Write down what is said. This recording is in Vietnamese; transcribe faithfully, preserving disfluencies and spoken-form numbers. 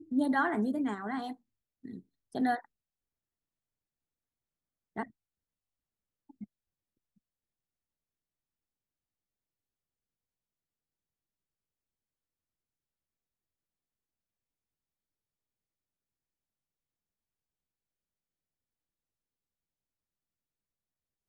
như đó là như thế nào đó em. Ừ. Cho nên đó.